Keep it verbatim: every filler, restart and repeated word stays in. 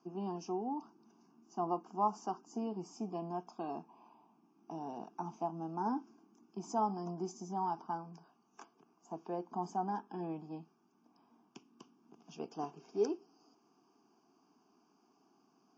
arriver un jour, si on va pouvoir sortir ici de notre euh, enfermement, ici on a une décision à prendre. Ça peut être concernant un lien. Je vais clarifier.